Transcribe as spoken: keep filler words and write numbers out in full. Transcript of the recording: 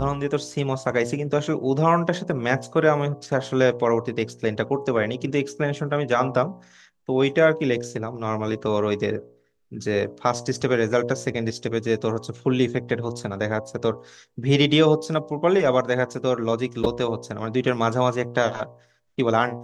উদাহরণ দিয়ে তোর সিম সাকাইছি, কিন্তু আসলে উদাহরণটার সাথে ম্যাচ করে আমি হচ্ছে আসলে পরবর্তীতে এক্সপ্লেনটা করতে পারিনি, কিন্তু এক্সপ্লেনেশনটা আমি জানতাম। তো ওইটা আর কি লিখছিলাম নর্মালি তোর ওই যে যে ফার্স্ট স্টেপের রেজাল্টটা সেকেন্ড স্টেপে যে তোর হচ্ছে ফুললি ইফেক্টেড হচ্ছে না, দেখা যাচ্ছে তোর ভিডিডিও হচ্ছে না প্রপারলি, আবার দেখা যাচ্ছে তোর লজিক লোতেও হচ্ছে না, মানে দুইটার মাঝামাঝি একটা কি বলে